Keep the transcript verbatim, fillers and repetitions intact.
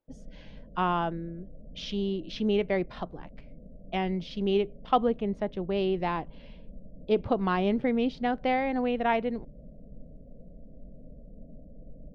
um, she she made it very public, and she made it public in such a way that it put my information out there in a way that I didn't